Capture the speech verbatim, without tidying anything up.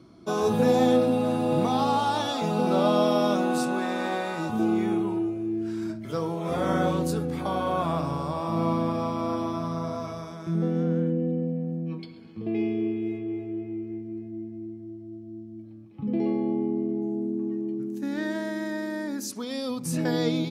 Then my love's with you, the world's apart. This will take